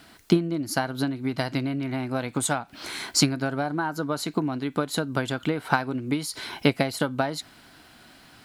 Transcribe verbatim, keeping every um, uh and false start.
तीन दिन सार्वजनिक बिदा दिने निर्णय गरेको छ। सिंहदरबारमा आज बसेको मन्त्री परिषद बैठकले फागुन बीस, एक्काइस र बाइस